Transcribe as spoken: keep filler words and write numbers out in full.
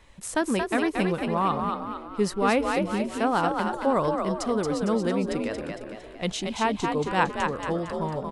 Suddenly, Suddenly everything, everything went wrong. wrong. His wife and he fell out and quarreled until there was no living together, and she had to go back to her old home.